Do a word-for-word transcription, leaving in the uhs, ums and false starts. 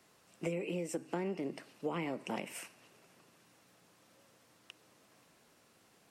There is abundant wildlife.